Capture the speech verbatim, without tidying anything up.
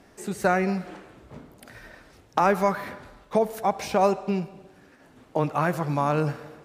zu sein, einfach Kopf abschalten und einfach mal